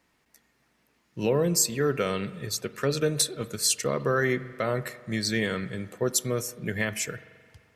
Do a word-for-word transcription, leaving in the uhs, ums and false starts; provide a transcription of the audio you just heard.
Lawrence Yerdon is the president of the Strawberry Banke Museum in Portsmouth, New Hampshire.